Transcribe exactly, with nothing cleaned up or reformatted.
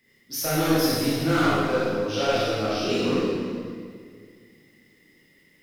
становится видна вот эта вот жажда наживы,